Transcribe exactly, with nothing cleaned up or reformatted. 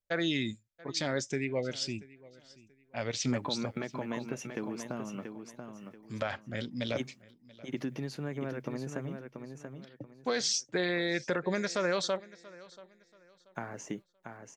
Y próxima vez te digo a ver si, a ver si me Me, com- gustó. me comentas si te gusta o no. Va, me, me ¿Y, late. y tú tienes una que me recomiendes a mí? Pues te, te recomiendo esa de Ozark. Ah, sí. Ah, sí.